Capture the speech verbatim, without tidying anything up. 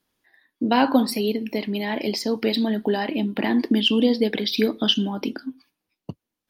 Va aconseguir determinar el seu pes molecular emprant mesures de pressió osmòtica.